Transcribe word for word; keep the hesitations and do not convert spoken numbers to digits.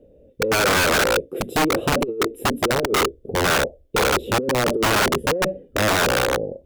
えー、口、歯でつつある、この、えー、しめ縄というのはですね、あの、